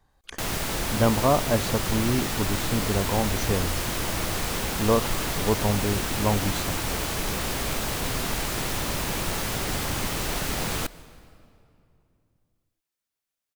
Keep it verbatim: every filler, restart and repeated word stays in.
D'un bras, elle s'appuyait au-dessus de la grande chaise, l'autre retombait languissant.